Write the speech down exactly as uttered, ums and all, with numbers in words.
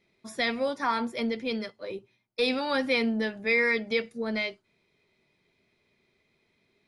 several times independently, even within the Veridiplanetics.